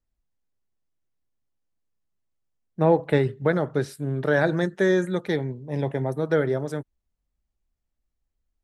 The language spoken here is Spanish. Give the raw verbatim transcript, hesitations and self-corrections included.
No, ok, bueno, pues mm, realmente es lo que en lo que más nos deberíamos